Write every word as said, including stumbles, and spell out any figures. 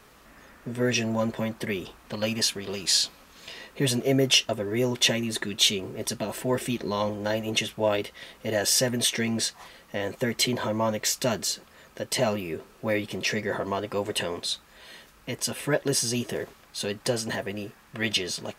version one point three, the latest release. Here's an image of a real Chinese guqin. It's about four feet long, nine inches wide. It has seven strings and thirteen harmonic studs that tell you where you can trigger harmonic overtones. It's a fretless zither, so it doesn't have any bridges like